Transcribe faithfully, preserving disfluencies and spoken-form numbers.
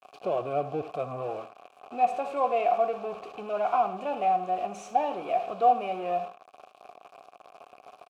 stad. Jag har bott där några år. Nästa fråga är, har du bott i några andra länder än Sverige? Och de är ju